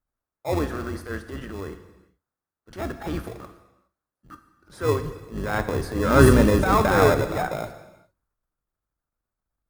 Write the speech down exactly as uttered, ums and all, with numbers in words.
always release theirs digitally, but you had to pay for them. So exactly. So your argument is valid about that.